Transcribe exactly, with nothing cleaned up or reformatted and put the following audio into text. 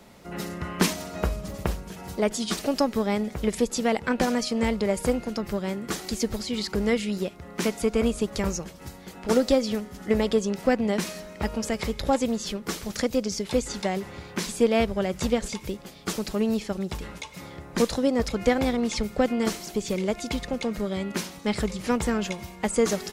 Latitude Contemporaine, le festival international de la scène contemporaine qui se poursuit jusqu'au neuf juillet, fête cette année ses quinze ans. Pour l'occasion, le magazine Quad neuf a consacré trois émissions pour traiter de ce festival qui célèbre la diversité contre l'uniformité. Retrouvez notre dernière émission Quad neuf spéciale Latitude Contemporaine, mercredi vingt et un juin à seize heures trente.